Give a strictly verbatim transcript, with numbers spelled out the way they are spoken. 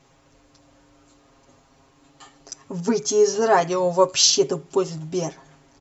выйти из радио вообще тупой сбер